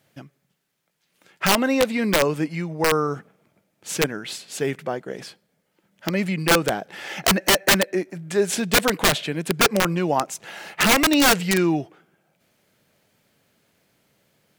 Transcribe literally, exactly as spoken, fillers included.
him. How many of you know that you were sinners saved by grace? How many of you know that? And, and it's a different question. It's a bit more nuanced. How many of you